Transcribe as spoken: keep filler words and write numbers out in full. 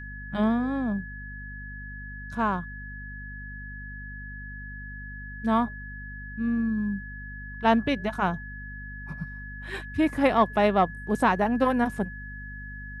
อ๋อค่ะเนาะอืมร้านปิดเนี่ยค่ะพี่เคยออกไปแบบอุตส่าห์ดั้งด้นนะฝน